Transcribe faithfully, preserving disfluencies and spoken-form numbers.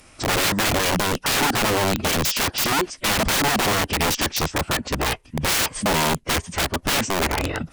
So there will be probably instructions, and probably like instructions referred to that. That's me. That's the type of person that I am.